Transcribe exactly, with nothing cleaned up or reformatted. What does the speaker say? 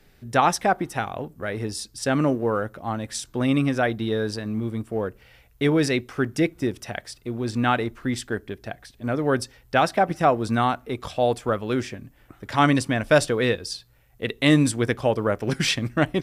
Das Kapital, right, his seminal work on explaining his ideas and moving forward, it was a predictive text. It was not a prescriptive text. In other words, Das Kapital was not a call to revolution. The Communist Manifesto is. It ends with a call to revolution, right?